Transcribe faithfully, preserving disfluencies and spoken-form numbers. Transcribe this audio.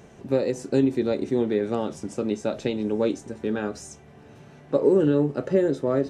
But it's only if you like if you want to be advanced and suddenly start changing the weights and stuff for your mouse. But all in all, appearance-wise,